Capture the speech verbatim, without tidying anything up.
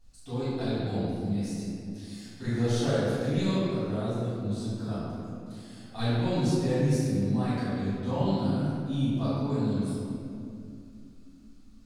Той альбом вместе. Приглашают в трио разных музыкантов. Альбом с пианистами Майка Литона и покойным